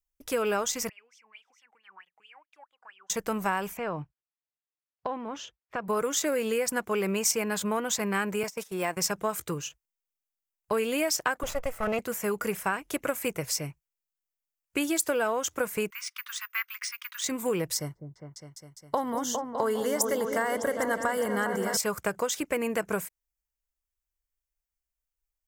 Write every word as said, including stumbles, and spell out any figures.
και ο λαός Ισραήλ σε τον Βαάλ Θεό. Όμως, θα μπορούσε ο Ηλίας να πολεμήσει ένας μόνος ενάντια σε χιλιάδες από αυτούς. Ο Ηλίας άκουσε τη φωνή του Θεού κρυφά και προφήτευσε. Πήγε στο λαό ως προφήτης και τους επέπληξε και τους συμβούλεψε. Όμως, ο Ηλίας τελικά έπρεπε να πάει ενάντια σε οκτακόσιοι πενήντα προφήτες.